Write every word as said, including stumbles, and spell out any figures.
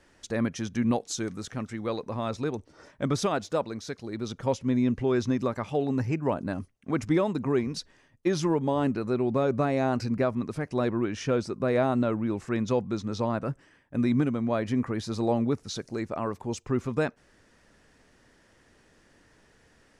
Amateurs do not serve this country well at the highest level. And besides, doubling sick leave is a cost many employers need like a hole in the head right now, which beyond the Greens is a reminder that although they aren't in government, the fact Labour is shows that they are no real friends of business either, and the minimum wage increases along with the sick leave are of course proof of that.